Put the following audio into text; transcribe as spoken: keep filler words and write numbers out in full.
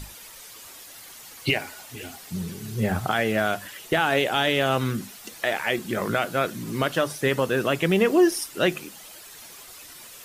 Yeah, yeah, yeah. I, uh, yeah, I, I, um, I, I, you know, not not much else to say about it. Like, I mean, it was like.